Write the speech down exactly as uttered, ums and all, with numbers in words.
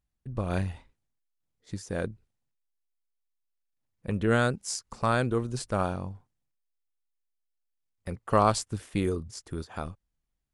"Goodbye," she said. And Durrance climbed over the stile and crossed the fields to his house.